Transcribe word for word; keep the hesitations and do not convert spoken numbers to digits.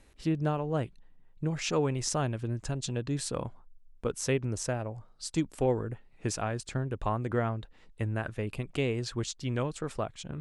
He did not alight, nor show any sign of an intention to do so, but sate in the saddle, stooped forward, his eyes turned upon the ground, in that vacant gaze which denotes reflection.